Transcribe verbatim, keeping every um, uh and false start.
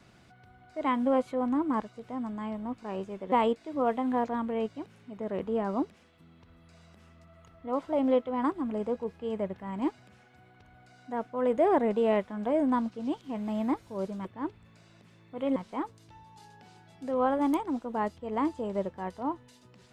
ഇത് രണ്ട് വശവും ഒന്ന് മറിച്ചിട്ട് നന്നായി ഒന്ന് ഫ്രൈ ചെയ്തിട്ട് ലൈറ്റ് ഗോൾഡൻ കളർ ആകുമ്പോഴേക്കും ഇത് റെഡിയാകും. ലോ ഫ്ലെയിമിലിട്ട് വേണം നമ്മളിത് കുക്ക് ചെയ്തെടുക്കാൻ. ഇതപ്പോൾ ഇത് റെഡി ആയിട്ടുണ്ട്. ഇത് നമുക്കിനി എണ്ണയിൽ നിന്ന് കോരി മാറ്റാം. ഒരു മാറ്റാം. ഇതുപോലെ തന്നെ നമുക്ക് ബാക്കിയെല്ലാം ചെയ്തെടുക്കാം കേട്ടോ.